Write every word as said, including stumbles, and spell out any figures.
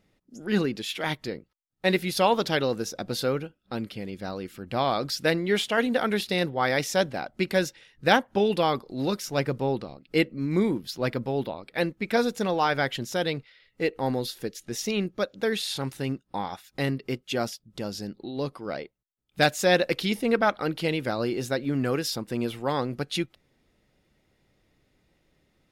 really distracting. And if you saw the title of this episode, Uncanny Valley for Dogs, then you're starting to understand why I said that, because that bulldog looks like a bulldog. It moves like a bulldog, and because it's in a live-action setting, it almost fits the scene, but there's something off, and it just doesn't look right. That said, a key thing about Uncanny Valley is that you notice something is wrong, but you